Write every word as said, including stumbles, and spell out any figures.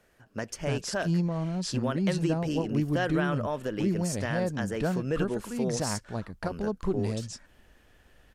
Matej Kirk. He won M V P in the third round of the league and stands as a formidable force exact, like a couple of pudding heads.